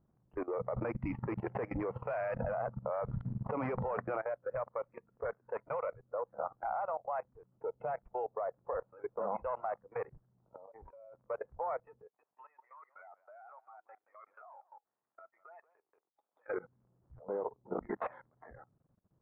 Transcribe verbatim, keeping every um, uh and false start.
to uh, make these pictures, taking your side. Uh, uh, some of your boys are going to have to help us get the press to take note of it, though. Now, I don't like to, to attack Fulbright personally because no. he's on my committee. Uh, but as far as just, just laying the argument out there, I don't mind making the argument at all. I'd be glad to. Well, no, you're